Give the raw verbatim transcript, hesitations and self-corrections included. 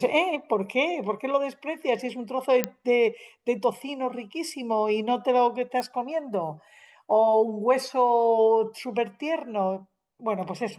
¿Eh? ¿Por qué? ¿Por qué lo desprecias si es un trozo de, de- de tocino riquísimo y no te lo que estás comiendo? O un hueso súper tierno. Bueno, pues eso.